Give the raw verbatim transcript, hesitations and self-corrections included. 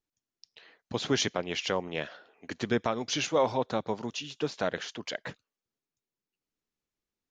"Posłyszy pan jeszcze o mnie, gdyby panu przyszła ochota powrócić do starych sztuczek."